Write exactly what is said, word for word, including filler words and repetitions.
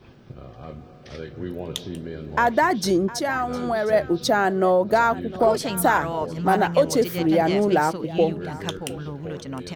Ada ji ncheanwụ nwere ụcha anọ gaa akwụkwọ taa mana o chefuru ya n'ụlọ akwụkwọ.